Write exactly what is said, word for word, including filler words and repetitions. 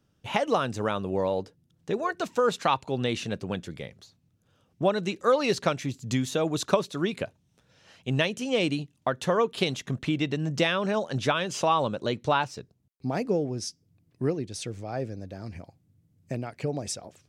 Headlines around the world, they weren't the first tropical nation at the Winter Games. One of the earliest countries to do so was Costa Rica. In nineteen eighty, Arturo Kinch competed in the downhill and giant slalom at Lake Placid. My goal was really to survive in the downhill and not kill myself.